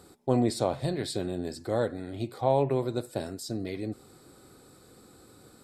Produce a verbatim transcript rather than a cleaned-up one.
When we saw Henderson in his garden, he called over the fence and made him